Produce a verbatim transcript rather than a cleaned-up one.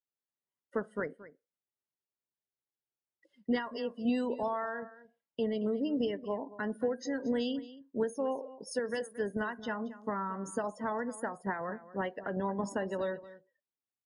for free. Now, if you are in a moving vehicle, unfortunately, whistle service does not jump from cell tower to cell tower like a normal cellular